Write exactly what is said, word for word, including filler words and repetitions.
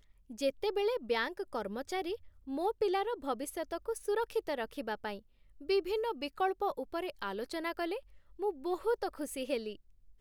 ଯେତେବେଳେ ବ୍ୟାଙ୍କ କର୍ମଚାରୀ ମୋ ପିଲାର ଭବିଷ୍ୟତକୁ ସୁରକ୍ଷିତ ରଖିବା ପାଇଁ ବିଭିନ୍ନ ବିକଳ୍ପ ଉପରେ ଆଲୋଚନା କଲେ, ମୁଁ ବହୁତ ଖୁସି ହେଲି।